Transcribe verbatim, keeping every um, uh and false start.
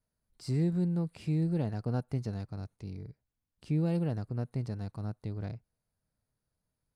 じゅうぶんのきゅうぐらいなくなってんじゃないかなっていう、きゅうわりぐらいなくなってんじゃないかなっていうぐらい